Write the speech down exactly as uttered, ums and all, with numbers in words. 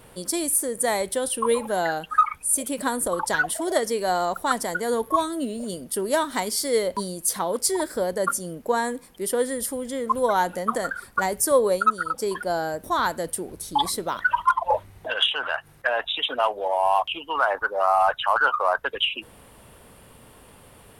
你这次在 George River City Council 展出的这个画展叫做光与影，主要还是以乔治河的景观，比如说日出日落啊等等，来作为你这个画的主题，是吧？呃，是的。呃，其实呢，我居住在这个乔治河这个区，